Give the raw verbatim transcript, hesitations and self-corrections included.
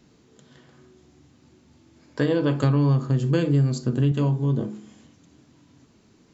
Toyota Corolla хэтчбэк девяносто третьего года.